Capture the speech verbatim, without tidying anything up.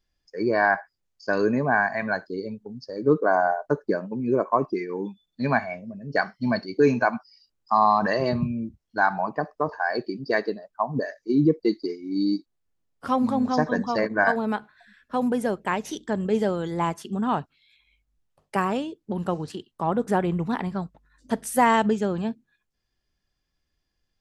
xảy ra. Sự nếu mà em là chị em cũng sẽ rất là tức giận cũng như là khó chịu nếu mà hẹn của mình đến chậm, nhưng mà chị cứ yên tâm, uh, để em làm mọi cách có thể kiểm tra trên hệ thống để ý giúp cho chị không không không xác không định không xem là không em ạ. Không, bây giờ cái chị cần bây giờ là chị muốn hỏi cái bồn cầu của chị có được giao đến đúng hạn hay không. Thật ra bây giờ nhá,